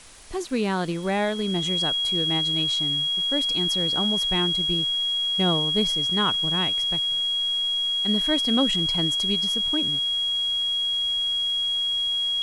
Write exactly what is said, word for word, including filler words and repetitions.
Because reality rarely measures up to imagination, the first answer is almost bound to be, no, this is not what I expected. And the first emotion tends to be disappointment.